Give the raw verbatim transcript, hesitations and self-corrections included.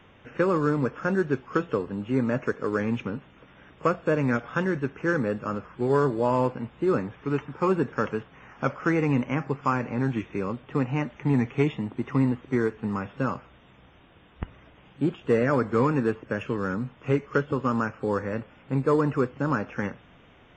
fill a room with hundreds of crystals in geometric arrangements, plus setting up hundreds of pyramids on the floor, walls, and ceilings for the supposed purpose of creating an amplified energy field to enhance communications between the spirits and myself. Each day I would go into this special room, take crystals on my forehead, and go into a semi-trance